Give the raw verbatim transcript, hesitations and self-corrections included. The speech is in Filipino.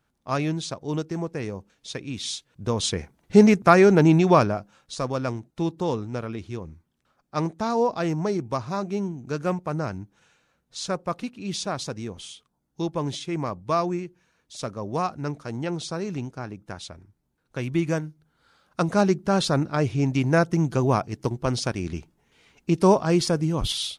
ayon sa Una Timoteo six twelve. Hindi tayo naniniwala sa walang tutol na relihiyon. Ang tao ay may bahaging gagampanan sa pakikisa sa Diyos upang siya'y mabawi sa gawa ng kanyang sariling kaligtasan. Kaibigan, ang kaligtasan ay hindi nating gawa itong pansarili. Ito ay sa Diyos.